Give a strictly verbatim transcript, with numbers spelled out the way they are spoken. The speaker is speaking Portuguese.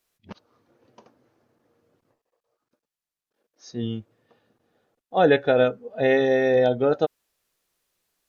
Sim. Olha, cara, é, agora eu